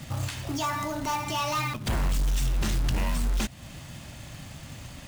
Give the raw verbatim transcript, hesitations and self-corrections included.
y apúntate a la...